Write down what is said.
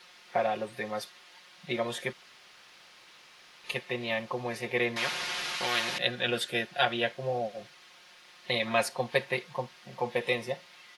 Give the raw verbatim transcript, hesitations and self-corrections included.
para los demás, digamos que, que tenían como ese gremio, o en, en, en los que había como eh, más competen- com- competencia,